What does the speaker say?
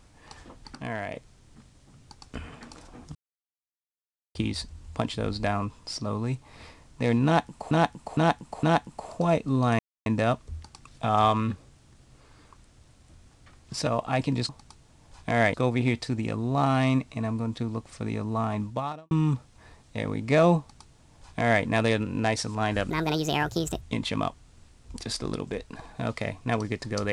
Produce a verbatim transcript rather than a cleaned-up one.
All right. Keys, punch those down slowly. They're not, not, not, not quite lined up. Um, so I can just, all right, go over here to the align, and I'm going to look for the align bottom. There we go. All right, now they're nice and lined up. Now I'm going to use the arrow keys to inch them up just a little bit. Okay, now we're good to go there.